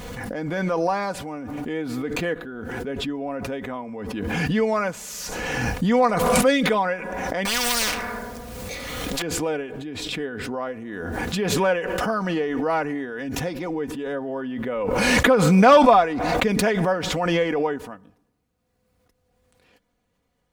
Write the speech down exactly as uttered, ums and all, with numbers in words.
And then the last one is the kicker that you want to take home with you. You want to, you want to think on it, and you want to just let it just cherish right here. Just let it permeate right here and take it with you everywhere you go. Because nobody can take verse twenty-eight away from you.